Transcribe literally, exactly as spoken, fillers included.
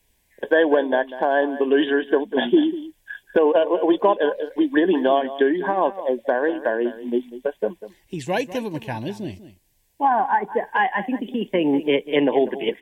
if they win next time, the losers don't leave. So uh, we've got, uh, we really now do have a very, very neat system. He's right, David McCann, isn't he? Well, I, I, I think the key thing in the whole debate